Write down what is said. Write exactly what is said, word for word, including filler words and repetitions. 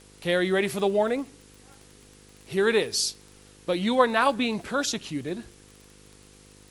Okay, are you ready for the warning? Here it is. But you are now being persecuted